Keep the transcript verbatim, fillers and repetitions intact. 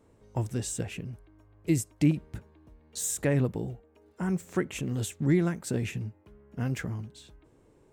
of this session is deep, scalable, and frictionless relaxation and trance.